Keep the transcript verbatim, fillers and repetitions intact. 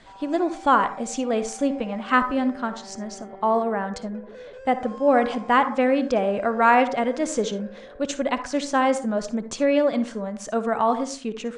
He little thought, as he lay sleeping in happy unconsciousness of all around him, that the board had that very day arrived at a decision which would exercise the most material influence over all his future